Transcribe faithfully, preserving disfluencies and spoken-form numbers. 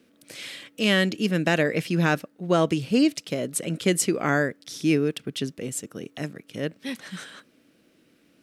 And even better, if you have well-behaved kids and kids who are cute, which is basically every kid,